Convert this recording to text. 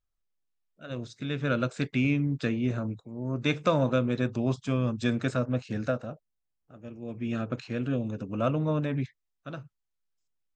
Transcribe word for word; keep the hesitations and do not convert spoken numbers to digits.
अरे उसके लिए फिर अलग से टीम चाहिए हमको। देखता हूँ अगर मेरे दोस्त जो जिनके साथ मैं खेलता था, अगर वो अभी यहाँ पे खेल रहे होंगे तो बुला लूंगा उन्हें भी, है ना।